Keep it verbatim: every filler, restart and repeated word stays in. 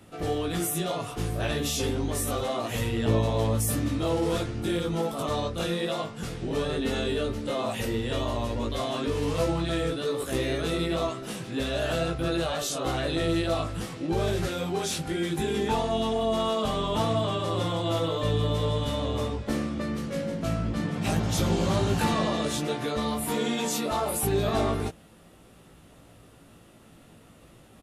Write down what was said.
بوليزيا عيش المصلاحية سموها الديمقراطية ولاية الضحية بطالوها وليد الخيرية لعب العشرة عليا وانا واش بيديا حتى ورا الكاج نقرا في شي ارسيا